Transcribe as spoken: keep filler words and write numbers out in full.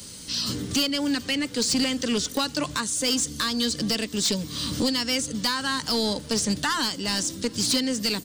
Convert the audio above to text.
tiene una pena que oscila entre los cuatro a seis años de reclusión. Una vez dada o presentada las peticiones de la